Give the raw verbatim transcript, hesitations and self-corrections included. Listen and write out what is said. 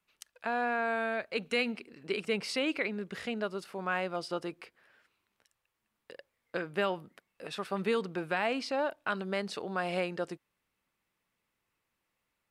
Uh, ik denk, ik denk zeker in het begin dat het voor mij was dat ik uh, wel een soort van wilde bewijzen aan de mensen om mij heen dat ik